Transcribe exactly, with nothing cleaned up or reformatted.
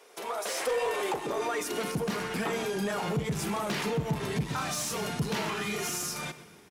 My story, my life's been full of pain. Now where's my glory? I so glorious.